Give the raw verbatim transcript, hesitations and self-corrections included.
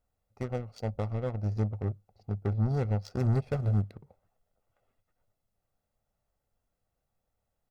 Les terreurs s'emparent alors des Hébreux, qui ne peuvent ni avancer ni faire demi-tour.